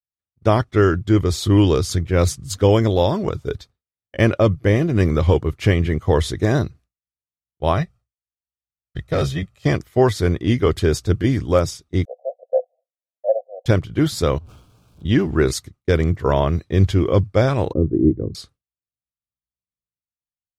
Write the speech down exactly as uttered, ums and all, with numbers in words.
Doctor Duvasula suggests going along with it and abandoning the hope of changing course again. Why? Because you can't force an egotist to be less egotistical. And if you attempt to do so, you risk getting drawn into a battle of the egos.